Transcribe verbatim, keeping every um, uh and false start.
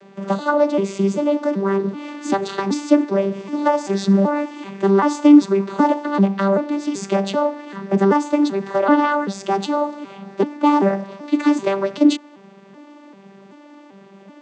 The holiday season a good one. Sometimes simply, less is more. The less things we put on our busy schedule, or the less things we put on our schedule, the better, because then we can